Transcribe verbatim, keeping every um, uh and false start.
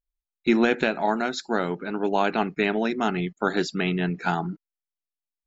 He lived at Arnos Grove and relied on family money for his main income.